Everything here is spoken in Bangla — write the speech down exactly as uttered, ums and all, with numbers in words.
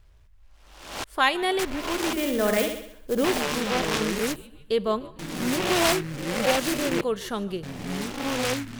ফাইনালে বিপরীতের লড়াই রুশ যুবক আন্দ্রিজ এবং নিকোলাই দাভিদেঙ্কোর সঙ্গে।